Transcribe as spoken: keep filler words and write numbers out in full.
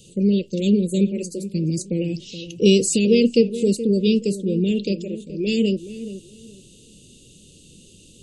reforma electoral nos dan para estos temas, para eh, saber que pues, estuvo bien, que estuvo mal, que hay que reformar, en